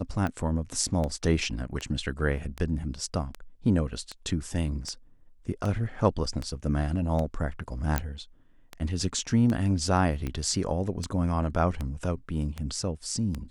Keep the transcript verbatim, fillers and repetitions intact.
the platform of the small station at which Mister Grey had bidden him to stop, he noticed two things: the utter helplessness of the man in all practical matters, and his extreme anxiety to see all that was going on about him without being himself seen.